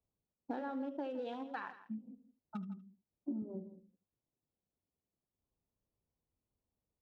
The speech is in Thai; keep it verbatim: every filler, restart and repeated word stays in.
เพราะเราไม่เคยเลี้ยงสัตว์ อ๋อ อืม